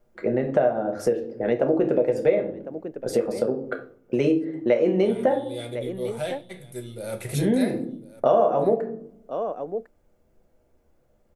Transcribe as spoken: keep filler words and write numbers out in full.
ان انت خسرت، يعني انت ممكن تبقى كسبان بس يخسروك. ليه؟ لان انت يعني يعني لان انت بهاك الابلكيشن بتاعي. امم اه او ممكن